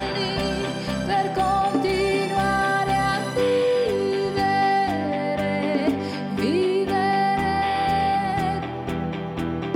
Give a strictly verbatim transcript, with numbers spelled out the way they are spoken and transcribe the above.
per continuare a vivere, vivere.